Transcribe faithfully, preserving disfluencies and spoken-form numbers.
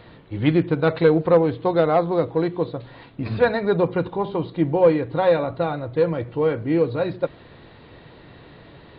I vidite, dakle, upravo iz toga razloga koliko sam... I sve negde do pred kosovski boj je trajala ta anatema i to je bio zaista...